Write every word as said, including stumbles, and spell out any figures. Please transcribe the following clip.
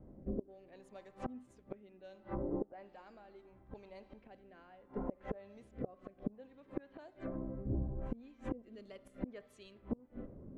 eines Magazins zu verhindern, das einen damaligen prominenten Kardinal des sexuellen Missbrauchs an Kindern überführt hat. Sie sind in den letzten Jahrzehnten